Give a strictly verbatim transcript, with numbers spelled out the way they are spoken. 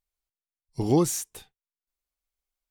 غست